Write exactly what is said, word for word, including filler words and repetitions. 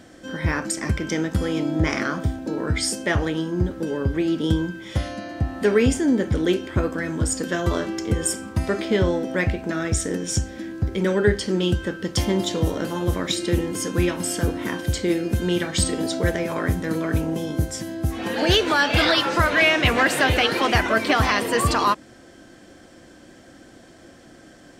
perhaps academically in math or spelling or reading. The reason that the LEAP program was developed is Brook Hill recognizes in order to meet the potential of all of our students that we also have to meet our students where they are in their learning needs. We love the LEAP program and we're so thankful that Brook Hill has this to offer.